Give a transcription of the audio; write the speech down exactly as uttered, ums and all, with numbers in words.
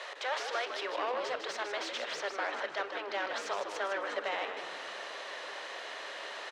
Just like you, always up to some mischief, said Martha, dumping down a salt cellar with a bag.